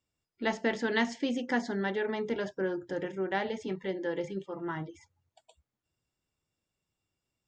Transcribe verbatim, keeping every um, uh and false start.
Las personas físicas son mayormente los productores rurales y emprendedores informales.